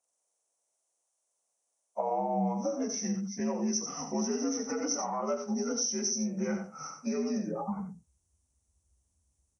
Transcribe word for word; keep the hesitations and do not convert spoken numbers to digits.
哦，那还挺挺有意思。我觉得就是跟着小孩再重新再学习一遍英语啊。